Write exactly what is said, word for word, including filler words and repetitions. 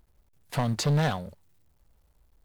Fontanelle.